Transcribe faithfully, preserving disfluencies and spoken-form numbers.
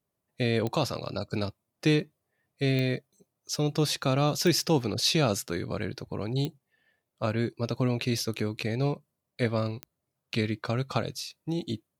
えー、お母さんが亡くなって、えー、その年からスイス東部のシアーズと呼ばれるところにある、またこれもキリスト教系のエヴァンゲリカルカレッジに行っ